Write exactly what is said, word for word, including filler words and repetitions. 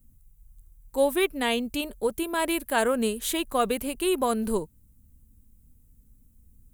Covid nineteen অতিমারির কারণে সেই কবে থেকেই বন্ধ।